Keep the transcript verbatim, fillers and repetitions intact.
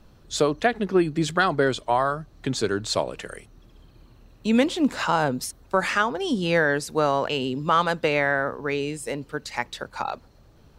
So technically, these brown bears are considered solitary. You mentioned cubs. For how many years will a mama bear raise and protect her cub?